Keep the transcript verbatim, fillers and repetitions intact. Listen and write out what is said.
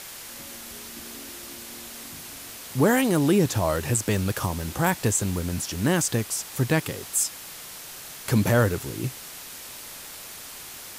Wearing a leotard has been the common practice in women's gymnastics for decades. Comparatively,